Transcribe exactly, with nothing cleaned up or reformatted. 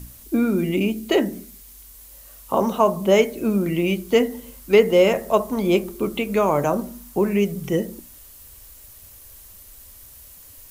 ulyte. Han hadde et ulyte ved det at han gikk bort til gardan og lydde.